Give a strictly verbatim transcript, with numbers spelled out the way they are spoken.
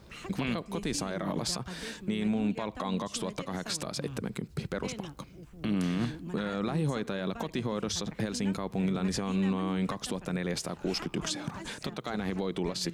kun mä oon kotisairaalassa, niin mun palkka on kaksituhattakahdeksansataaseitsemänkymmentä peruspalkka. Mm. Lähihoitajalla kotihoidossa Helsingin kaupungilla niin se on noin kaksituhattaneljäsataakuusikymmentäyksi euroa. Totta kai näihin voi tulla sit